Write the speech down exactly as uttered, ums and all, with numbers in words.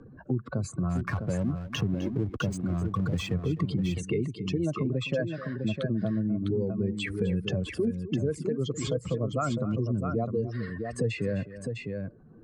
Podcast na K P M, czyli podcast na Kongresie Polityki Miejskiej, czyli na kongresie, na którym dane mi było być w czerwcu. Z racji tego, że przeprowadzałem tam różne wywiady, chcę się, chcę się